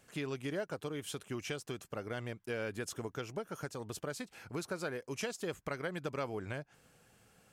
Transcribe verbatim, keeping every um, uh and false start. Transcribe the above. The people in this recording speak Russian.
Такие лагеря, которые все-таки участвуют в программе э, детского кэшбэка. Хотел бы спросить, вы сказали, участие в программе добровольное.